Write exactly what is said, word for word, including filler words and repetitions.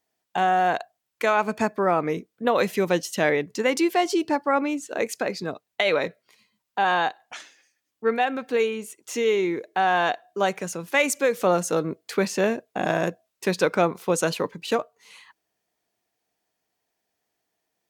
Uh, go have a pepperami. Not if you're vegetarian. Do they do veggie peperamis? I expect not. Anyway, uh, remember please to uh, like us on Facebook, follow us on Twitter, uh, twitter.com forward slash rock paper shot.